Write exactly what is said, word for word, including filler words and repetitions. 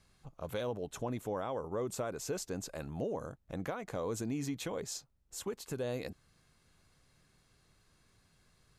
Available twenty-four hour roadside assistance and more, and Geico is an easy choice. Switch today and